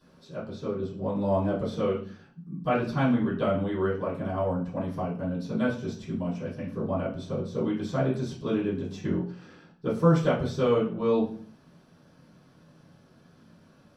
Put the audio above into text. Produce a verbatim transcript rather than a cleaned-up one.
This episode is one long episode. By the time we were done, we were at like an hour and twenty-five minutes, and that's just too much, I think, for one episode. So we decided to split it into two. The first episode will